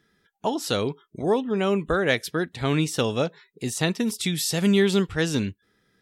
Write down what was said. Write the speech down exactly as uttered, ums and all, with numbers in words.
Also, world-renowned bird expert Tony Silva is sentenced to seven years in prison.